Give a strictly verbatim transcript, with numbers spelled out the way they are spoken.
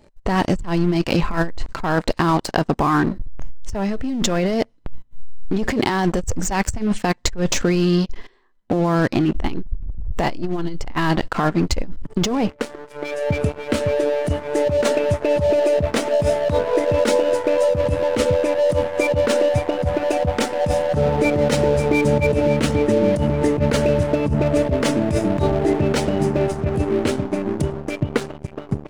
that is how you make a heart carved out of a barn. So I hope you enjoyed it. You can add this exact same effect to a tree or anything that you wanted to add carving to. Enjoy!